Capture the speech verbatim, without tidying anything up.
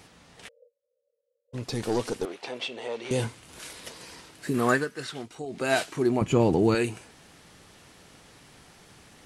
Let me take a look at the retention head here. So, you know, I got this one pulled back pretty much all the way.